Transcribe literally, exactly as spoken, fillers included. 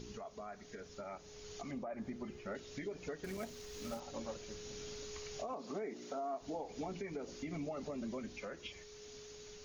drop by because uh, I'm inviting people to church. Do you go to church anywhere? No, I don't go to church. Oh, great. Uh, well, one thing that's even more important than going to church